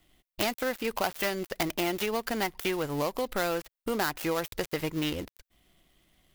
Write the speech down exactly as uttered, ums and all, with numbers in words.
Answer a few questions, and Angie will connect you with local pros who match your specific needs.